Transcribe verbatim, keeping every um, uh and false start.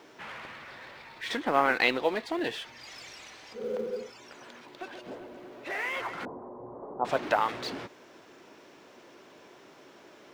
Stimmt, da war mein Einraum jetzt noch nicht. Ah, verdammt.